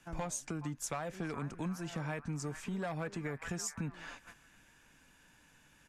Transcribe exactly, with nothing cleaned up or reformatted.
Apostel die Zweifel und Unsicherheiten so vieler heutiger Christen